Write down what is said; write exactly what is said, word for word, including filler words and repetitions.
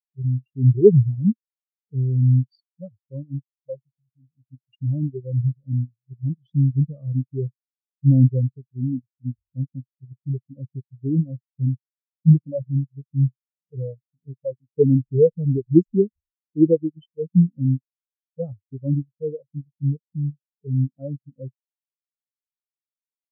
in, in Rosenheim. Und ja, freuen uns, heute zu schneiden. Wir werden heute einen romantischen Winterabend hier gemeinsam verbringen. Ich bin ganz, ganz viele von euch hier zu sehen, auch wenn viele von euch noch nicht wissen oder vielleicht die Firma nicht gehört haben, jetzt wisst ihr, worüber wir besprechen. Und ja, wir wollen diese Folge auch ein bisschen nutzen, um allen von euch